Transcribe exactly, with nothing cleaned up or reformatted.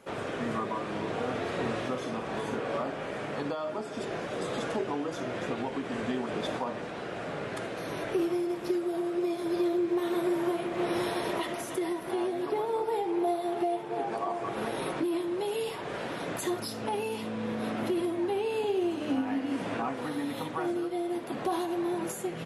things are about a little bit. It's just enough to sit, right? And uh, let's just let's just take a listen to what we can do with this plugin. Even if you were a million miles away, I can still feel you in my bed. Near me, touch me, feel me. Right. Now bring in the compressor. And even at the bottom of the sea.